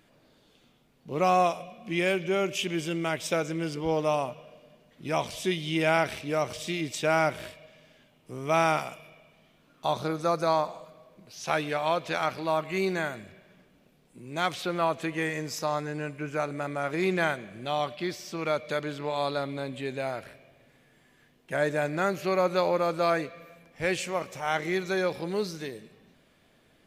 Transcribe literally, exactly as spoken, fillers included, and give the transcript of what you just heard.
Bura bir yer deyil ki, bizim məqsədimiz bu ola. Yaxşı yiyək, yaxşı içək və axırda da səyyiat-ı əxlaqi ilə, nəfs-i natiqi insanının düzəlməməyi ilə naqis surətdə biz bu aləmdən gedək. Gəydəndən sonra da orada heç vaxt təğyir də yoxumuz deyil.